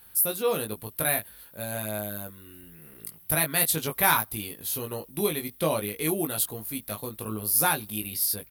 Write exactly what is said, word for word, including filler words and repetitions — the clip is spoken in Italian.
stagione, dopo tre, ehm, tre match giocati, sono due le vittorie e una sconfitta contro lo Žalgiris,